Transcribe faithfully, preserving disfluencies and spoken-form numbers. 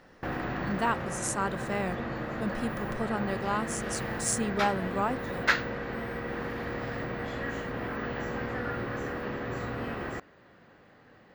And that was a sad affair, when people put on their glasses to see well and rightly.